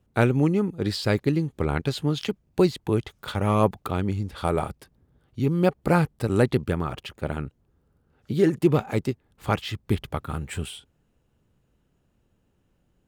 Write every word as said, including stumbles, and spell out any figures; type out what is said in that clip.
Aluminium ری cycling plants منٛز چھ پٔزۍ پٲٹھۍ خراب کامہ ہٕنٛدۍ حالات یم مےٚ پرٛیتھ لٹہ بیمار چھ کران ییٚلہ تہ بہٕ اتہ فرشہٕ پیٚٹھۍ پکان چھس۔